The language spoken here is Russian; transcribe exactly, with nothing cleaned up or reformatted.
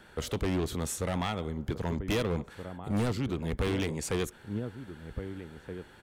Что появилось у нас с Романовым и Петром Первым, неожиданное появление советского... Неожиданное появление советского...